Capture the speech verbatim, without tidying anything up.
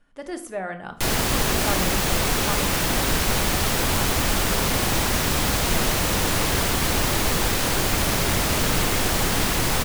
That is fair enough.